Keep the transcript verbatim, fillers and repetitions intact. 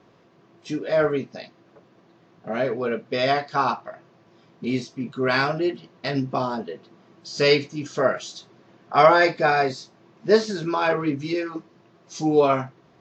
to everything. All right, with a bare copper. Needs to be grounded and bonded. Safety first. All right, guys, this is my review for